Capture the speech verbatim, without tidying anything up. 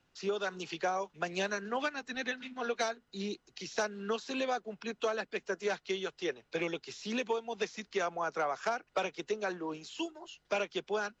sido damnificados, mañana no van a tener el mismo local y quizás no se le va a cumplir todas las expectativas que ellos tienen. Pero lo que sí le podemos decir que vamos a trabajar para que tengan los insumos, para que puedan